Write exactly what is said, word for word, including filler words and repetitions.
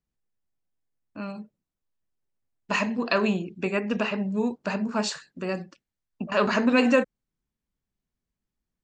اه، بحبه قوي بجد، بحبه بحبه فشخ بجد. وبحب ماجدة.